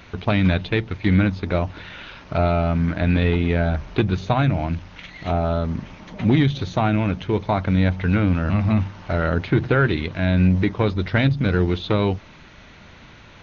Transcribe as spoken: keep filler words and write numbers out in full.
were playing that tape a few minutes ago, um, and they uh, did the sign-on. Um, we used to sign on at two o'clock in the afternoon, or, mm-hmm. or, or two thirty, and because the transmitter was so